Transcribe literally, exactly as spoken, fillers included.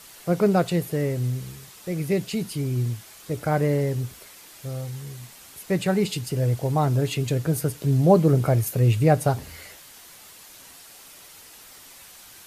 făcând aceste exerciții pe care uh, specialiștii ți le recomandă și încercând să schimbi modul în care îți trăiești viața,